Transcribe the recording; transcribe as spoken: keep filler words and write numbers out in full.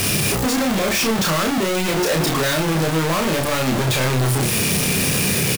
It was an emotional time being able to enter ground with everyone, and everyone returning the food.